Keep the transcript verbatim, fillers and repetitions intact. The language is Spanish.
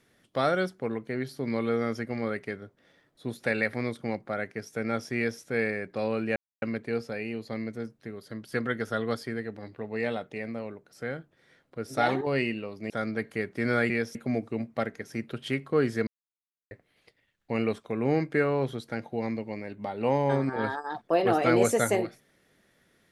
padres, por lo que he visto, no les dan así como de que sus teléfonos como para que estén así, este, todo el día metidos ahí. Usualmente, digo, siempre, siempre que salgo así de que, por ejemplo, voy a la tienda o lo que sea, pues ¿Ya? salgo y los niños están de que tienen ahí así como que un parquecito chico y siempre o en los columpios o están jugando con el balón o, es- Ah, o bueno, en están, o ese están, sen- jugando.